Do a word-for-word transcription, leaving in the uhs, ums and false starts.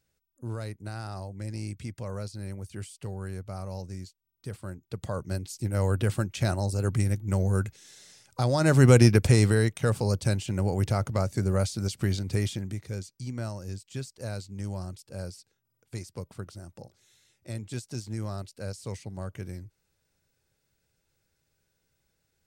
right now, many people are resonating with your story about all these different departments, you know, or different channels that are being ignored. I want everybody to pay very careful attention to what we talk about through the rest of this presentation, because email is just as nuanced as Facebook, for example, and just as nuanced as social marketing.